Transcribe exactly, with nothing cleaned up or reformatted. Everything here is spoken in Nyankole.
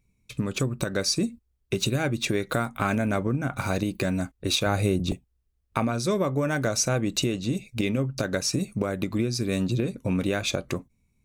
Ekipimo ky'obutagasi ekiri aha bicweka ana na buna ahari igana eshaaha egi. Amazooba goona ga sabiiti egi gaine obutagasi bwa diguri ezirengire omuri ashatu.